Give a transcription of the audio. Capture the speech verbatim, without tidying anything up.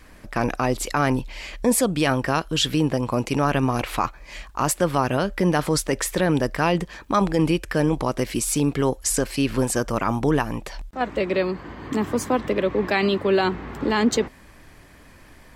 ca în alți ani, însă Bianca își vinde în continuare marfa. Astă vară, când a fost extrem de cald, m-am gândit că nu poate fi simplu să fii vânzător ambulant. Foarte greu. Ne-a fost foarte greu cu canicula la început.